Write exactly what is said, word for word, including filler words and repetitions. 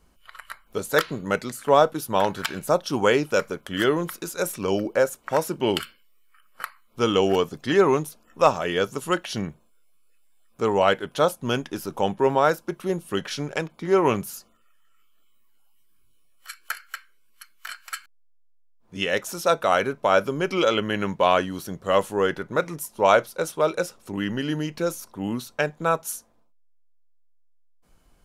The second metal stripe is mounted in such a way that the clearance is as low as possible. The lower the clearance, the higher the friction. The right adjustment is a compromise between friction and clearance. The axes are guided by the middle aluminum bar using perforated metal stripes as well as three millimeter screws and nuts.